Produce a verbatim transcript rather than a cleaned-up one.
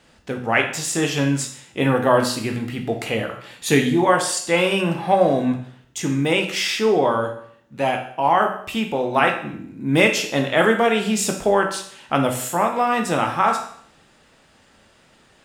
the right decisions in regards to giving people care. So you are staying home to make sure that our people, like Mitch and everybody he supports on the front lines in a hospital,